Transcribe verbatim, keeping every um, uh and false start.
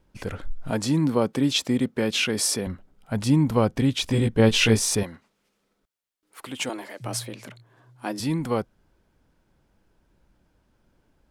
один, два, три, четыре, пять, шесть, семь. один, два, три, четыре, пять, шесть, семь. Включенный хай-пас фильтр. один, два,